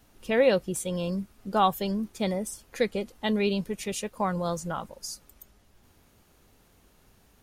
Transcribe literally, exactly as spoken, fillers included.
karaoke singing, golfing, tennis, cricket, and reading Patricia Cornwell's novels.